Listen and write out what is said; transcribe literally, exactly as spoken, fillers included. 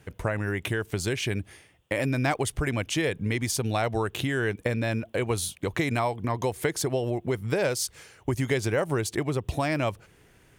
a primary care physician. And then that was pretty much it. Maybe some lab work here, and, and then it was, okay, now now go fix it. Well, with this, with you guys at Everest, it was a plan of,